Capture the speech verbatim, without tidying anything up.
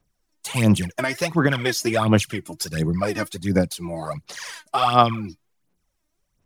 tangent. And I think we're going to miss the Amish people today. We might have to do that tomorrow. Um,